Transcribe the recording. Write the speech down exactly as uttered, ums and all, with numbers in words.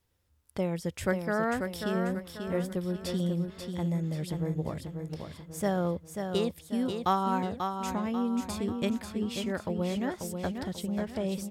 There's a trigger, there's, a trigger, cue, there's the routine, there's the routine, and then there's a reward. There's a reward. So, so if you if are, you are trying to increase your awareness, awareness of touching your face,